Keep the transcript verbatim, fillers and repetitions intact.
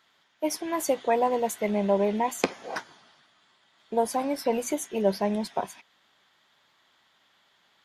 Es una secuela de las telenovelas Los años felices y Los años pasan.